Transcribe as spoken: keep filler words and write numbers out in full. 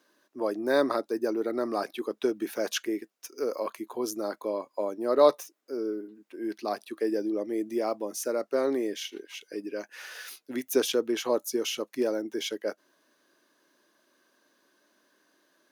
vagy nem, hát egyelőre nem látjuk a többi fecskét, akik hoznák a, a nyarat, őt látjuk egyedül a médiában szerepelni, és, és egyre viccesebb és harciasabb kijelentéseket